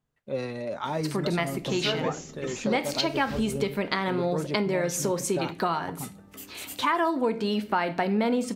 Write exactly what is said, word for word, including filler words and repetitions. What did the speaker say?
for domestication. Let's check out these different animals and their associated gods. Cattle were deified by many